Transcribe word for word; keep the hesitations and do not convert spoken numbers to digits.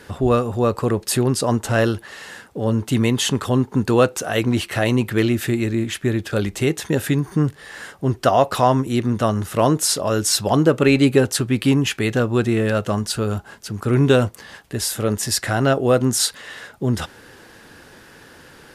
hoher, hoher Korruptionsanteil. Und die Menschen konnten dort eigentlich keine Quelle für ihre Spiritualität mehr finden. Und da kam eben dann Franz als Wanderprediger zu Beginn. Später wurde er ja dann zur, zum Gründer des Franziskanerordens und